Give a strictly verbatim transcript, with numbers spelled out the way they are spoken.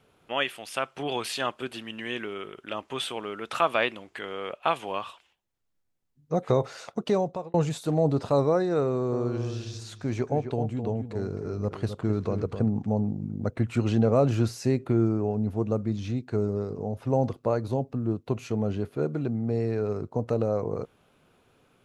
Ils font ça pour aussi un peu diminuer le l'impôt sur le, le travail, donc euh, à voir. D'accord. Ok, en parlant justement de travail, euh, j- ce que j'ai entendu, donc, euh, d'après ce que, dans- d'après mon- ma culture générale, je sais que au niveau de la Belgique, euh, en Flandre, par exemple, le taux de chômage est faible, mais euh, quant à la,